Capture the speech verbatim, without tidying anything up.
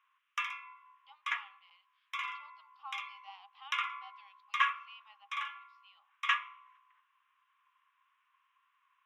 Dumbfounded, I told them calmly that a pound of feathers weighs the same as a pound of steel.